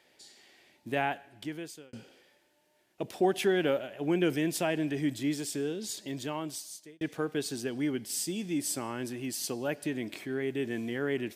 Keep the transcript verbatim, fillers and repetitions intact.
that give us a, a portrait, a, a window of insight into who Jesus is. And John's stated purpose is that we would see these signs that he's selected and curated and narrated